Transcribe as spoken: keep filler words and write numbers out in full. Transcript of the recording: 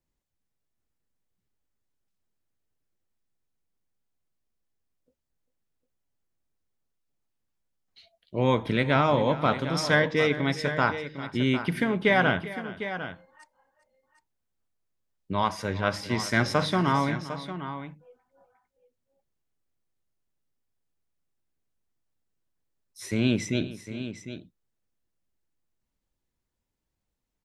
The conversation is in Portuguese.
Oh, que legal. Opa, tudo certo. E aí, como é que você tá? E que filme que era? Nossa, já assisti sensacional, hein? Sim, sim.